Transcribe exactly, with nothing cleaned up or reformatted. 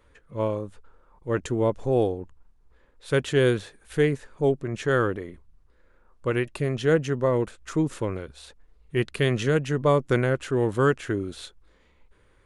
of or to uphold, such as faith, hope, and charity. But it can judge about truthfulness. It can judge about the natural virtues.